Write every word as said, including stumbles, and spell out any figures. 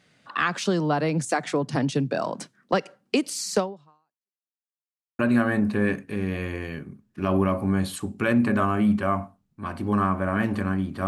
actually letting sexual tension build. Like, it's so hot. Praticamente eh, lavora come supplente da una vita, ma tipo una veramente una vita.